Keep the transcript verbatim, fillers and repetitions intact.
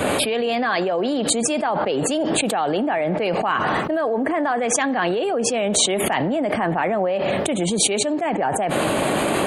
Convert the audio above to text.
学联啊有意直接到北京去找领导人对话。那么我们看到在香港也有一些人持反面的看法，认为这只是学生代表在